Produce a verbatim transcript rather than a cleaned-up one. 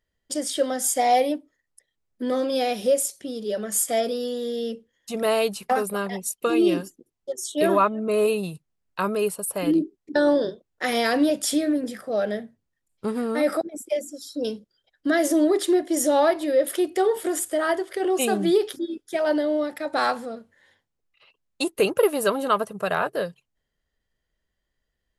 Assisti uma série, o nome é Respire, é uma série. De médicos na Espanha. Isso, você Eu assistiu? amei. Amei essa série. Então, é, a minha tia me indicou, né? Aí Uhum. eu comecei a assistir. Mas no último episódio eu fiquei tão frustrada porque eu não Sim. sabia que, que ela não acabava. E tem previsão de nova temporada?